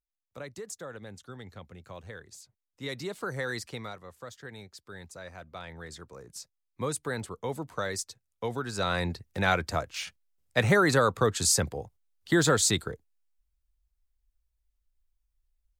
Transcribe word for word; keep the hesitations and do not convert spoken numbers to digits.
But I did start a men's grooming company called Harry's. The idea for Harry's came out of a frustrating experience I had buying razor blades. Most brands were overpriced, overdesigned, and out of touch. At Harry's, our approach is simple. Here's our secret.